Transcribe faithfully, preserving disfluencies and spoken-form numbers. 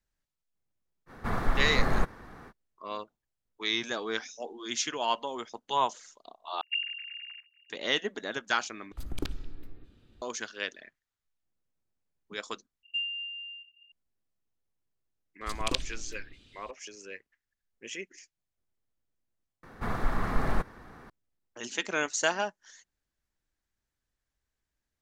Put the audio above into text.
تايه. اه. ويلا ويح... ويشيلوا اعضاء ويحطوها في في قالب. القالب ده عشان لما تبقى شغاله يعني، وياخدها. ما ما اعرفش ازاي، ما اعرفش ازاي. ماشي. الفكره نفسها.